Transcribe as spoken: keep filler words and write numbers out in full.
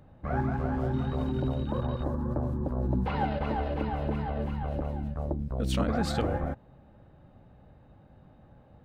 Let's try this door.